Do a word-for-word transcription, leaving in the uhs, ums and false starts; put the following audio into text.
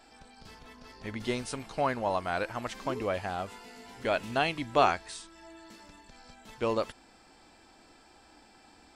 Maybe gain some coin while I'm at it. How much coin do I have? Got ninety bucks. Build up